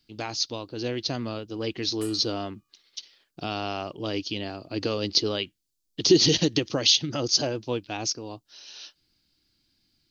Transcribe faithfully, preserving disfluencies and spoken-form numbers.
basketball because every time uh, the Lakers lose, um, uh, like, you know, I go into like depression mode, so I avoid basketball.